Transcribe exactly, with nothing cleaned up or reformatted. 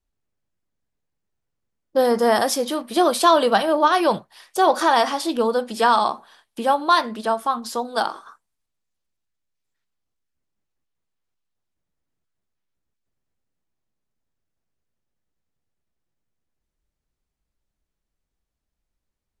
对对，而且就比较有效率吧，因为蛙泳在我看来它是游的比较比较慢、比较放松的。